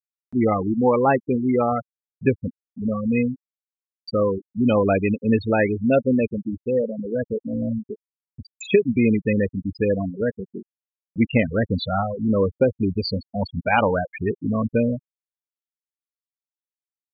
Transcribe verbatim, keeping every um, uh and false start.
we are. We more alike than we are different. You know what I mean? So, you know, like, and, and it's like, it's nothing that can be said on the record, man. It shouldn't be anything that can be said on the record that we can't reconcile, you know, especially just on some battle rap shit, you know what I'm saying?